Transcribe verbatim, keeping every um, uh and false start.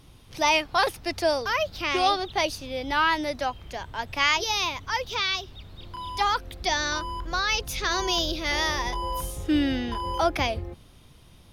Play hospital. Okay. You're the patient and I'm the doctor, okay? Yeah, okay. Doctor, my tummy hurts. Hmm, okay.